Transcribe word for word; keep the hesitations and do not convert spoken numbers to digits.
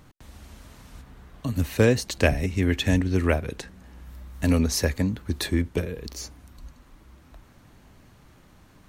On the first day he returned with a rabbit, and on the second with two birds.